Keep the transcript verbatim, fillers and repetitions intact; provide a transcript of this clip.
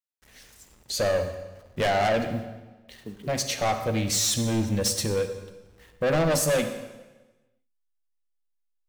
So, yeah, I, nice chocolatey smoothness to it. But almost like